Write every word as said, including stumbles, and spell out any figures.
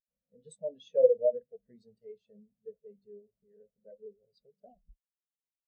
And just wanted to show the wonderful presentation that they do here at the Beverly Hills Hotel.